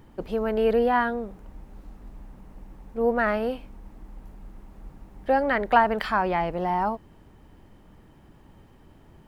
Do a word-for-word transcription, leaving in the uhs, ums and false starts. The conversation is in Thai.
กับพิมพ์วันนี้หรือยังรู้ไหมเรื่องนั้นกลายเป็นข่าวใหญ่ไปแล้ว